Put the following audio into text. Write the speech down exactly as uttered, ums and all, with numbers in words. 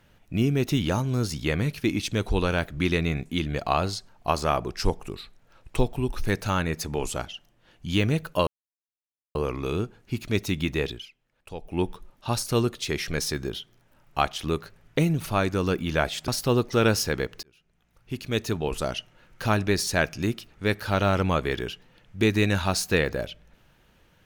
Nimeti yalnız yemek ve içmek olarak bilenin ilmi az, azabı çoktur. Tokluk fetaneti bozar. Yemek ağırlığı hikmeti giderir. Tokluk hastalık çeşmesidir. Açlık en faydalı ilaçtır. Hastalıklara sebeptir. Hikmeti bozar. Kalbe sertlik ve kararma verir. Bedeni hasta eder.